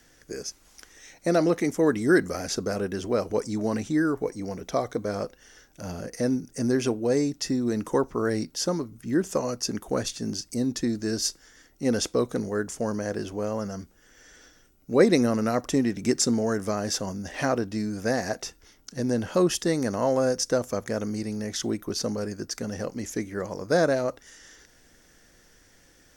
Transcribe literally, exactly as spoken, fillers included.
this. And I'm looking forward to your advice about it as well, what you want to hear, what you want to talk about. Uh, and, and there's a way to incorporate some of your thoughts and questions into this in a spoken word format as well. And I'm waiting on an opportunity to get some more advice on how to do that. And then hosting and all of that stuff, I've got a meeting next week with somebody that's going to help me figure all of that out.